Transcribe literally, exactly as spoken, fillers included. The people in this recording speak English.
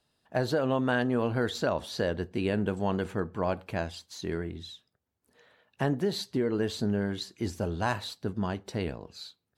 As Ella Manuel herself said at the end of one of her broadcast series. And this, dear listeners, is the last of my tales.